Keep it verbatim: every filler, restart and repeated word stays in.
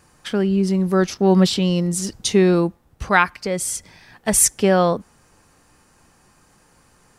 actually using virtual machines to practice a skill.